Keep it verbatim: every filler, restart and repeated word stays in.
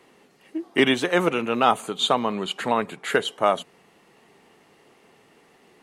It is evident enough that someone was trying to trespass